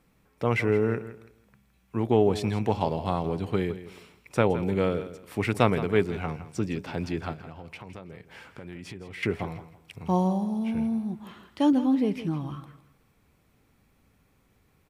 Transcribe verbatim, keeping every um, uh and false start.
当时如果我心情不好的话，我就会在我们那个服饰赞美的位子上自己弹吉他，然后唱赞美，感觉一切都释放了。嗯、哦，这样的方式也挺好啊。